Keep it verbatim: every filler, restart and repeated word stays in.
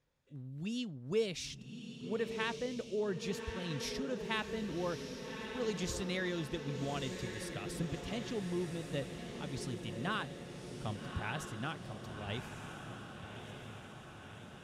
we wished would have happened, or just plain should have happened, or really just scenarios that we wanted to discuss. Some potential movement that obviously did not come to pass, did not come to life.